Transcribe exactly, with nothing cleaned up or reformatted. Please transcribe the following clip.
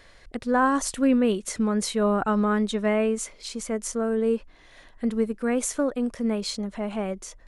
"At last we meet, Monsieur Armand Gervais," she said slowly, and with a graceful inclination of her head.